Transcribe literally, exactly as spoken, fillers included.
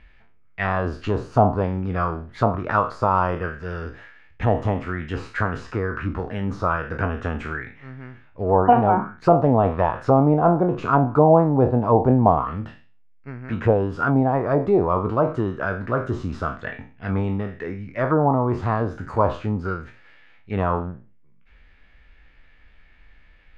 as just something, you know, somebody outside of the penitentiary just trying to scare people inside the penitentiary, mm-hmm. or you know, something like that. So I mean, I'm gonna I'm going with an open mind, mm-hmm. because I mean, I, I do I would like to I would like to see something. I mean, it, everyone always has the questions of, you know,